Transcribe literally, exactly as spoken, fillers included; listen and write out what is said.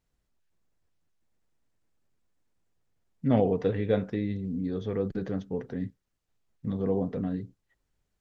No, Bogotá es gigante y, y dos horas de transporte no se lo aguanta nadie.